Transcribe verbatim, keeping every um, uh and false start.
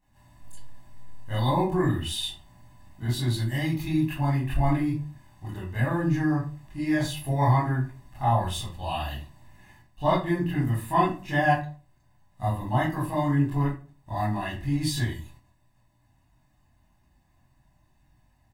Hello, Bruce. This is an A T twenty twenty with a Behringer P S four hundred power supply, plugged into the front jack of a microphone input on my P C.